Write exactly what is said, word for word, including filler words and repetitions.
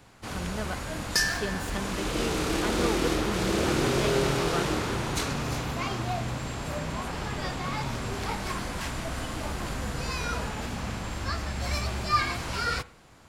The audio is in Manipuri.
ꯐꯪꯅꯕ ꯁꯦꯝꯁꯪꯗꯒꯤ ꯑꯅꯧꯕ ꯇꯤꯚꯤ ꯑꯃ ꯂꯩꯅꯕ